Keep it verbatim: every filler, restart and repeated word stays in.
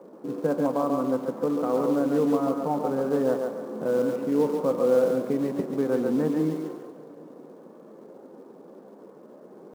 يستحق بعضنا الناس الكل تعاوننا اليوم السونتر هذايا مش يوفر إمكانيات كبيرة للنادي.